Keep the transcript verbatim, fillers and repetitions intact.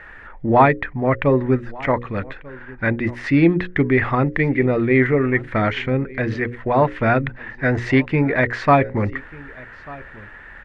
white mottled with chocolate, and it seemed to be hunting in a leisurely fashion, as if well fed and seeking excitement.